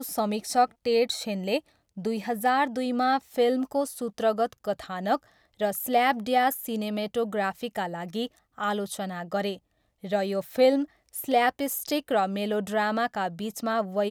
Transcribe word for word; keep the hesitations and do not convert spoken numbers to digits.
समीक्षक टेड सेनले दुई हजार दुईमा फिल्मको सूत्रगत कथानक र स्ल्यापड्यास सिनेमेटोग्राफीका लागि आलोचना गरे र यो फिल्म स्ल्यापस्टिक र मेलोड्रामाका बिचमा वै